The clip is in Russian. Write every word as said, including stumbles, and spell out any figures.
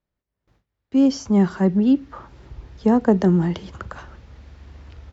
песня хабиб ягода малинка